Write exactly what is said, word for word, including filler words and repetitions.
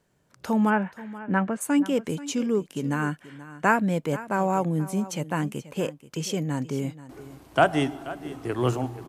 통말 남바 상계배 줄루기나 다메베 따와 운진 제단게 태 대신난데 다디 데로종